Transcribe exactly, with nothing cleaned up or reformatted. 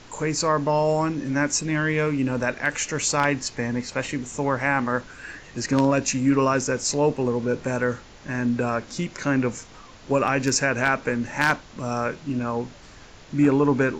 Quasar Ball in, in that scenario, you know, that extra side spin, especially with Thor Hammer, is going to let you utilize that slope a little bit better and uh, keep kind of what I just had happen, hap, uh, you know, be a little bit